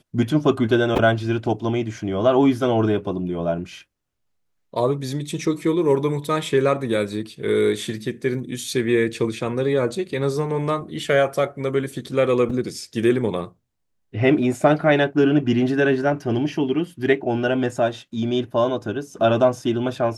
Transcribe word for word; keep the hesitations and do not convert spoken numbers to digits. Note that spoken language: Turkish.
Bütün fakülteden öğrencileri toplamayı düşünüyorlar. O yüzden orada yapalım diyorlarmış. Abi bizim için çok iyi olur. Orada muhtemelen şeyler de gelecek. Ee, şirketlerin üst seviye çalışanları gelecek. En azından ondan iş hayatı hakkında böyle fikirler alabiliriz. Gidelim ona. Hem insan kaynaklarını birinci dereceden tanımış oluruz. Direkt onlara mesaj, e-mail falan atarız. Aradan sıyrılma şansı